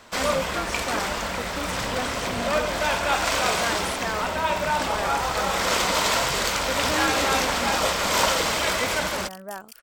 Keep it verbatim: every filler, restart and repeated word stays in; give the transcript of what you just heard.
Ralph.